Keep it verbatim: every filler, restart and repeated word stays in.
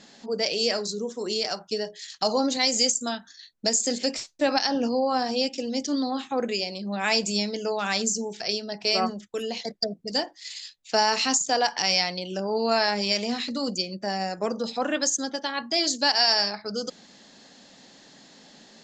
هو ده ايه او ظروفه ايه او كده، او هو مش عايز يسمع. بس الفكرة بقى اللي هو هي كلمته ان هو حر، يعني هو عادي يعمل اللي هو عايزه في اي مكان صح. وفي كل حتة وكده. فحاسة لأ، يعني اللي هو هي ليها حدود، يعني انت برضو حر بس ما تتعداش بقى حدود.